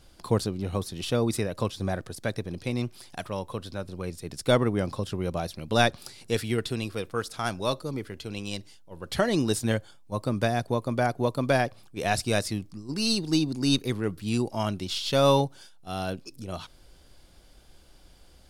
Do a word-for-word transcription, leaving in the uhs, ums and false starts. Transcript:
Of course, you're hosting the show. We say that culture is a matter of perspective and opinion. After all, culture is not the way to stay discovered. We're on Culture Real Bias from Real Black. If you're tuning in for the first time, welcome. If you're tuning in or returning listener, welcome back, welcome back, welcome back. We ask you guys to leave, leave, leave a review on the show. Uh, you know,